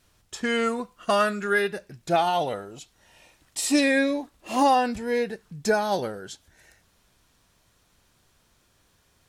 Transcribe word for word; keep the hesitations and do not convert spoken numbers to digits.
two hundred dollars. two hundred dollars.